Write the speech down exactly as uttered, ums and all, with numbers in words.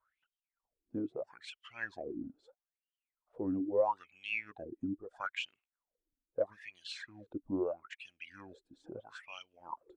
There's nothing surprising in this, for in a world of need and imperfection, everything is seized upon which can be used to satisfy want.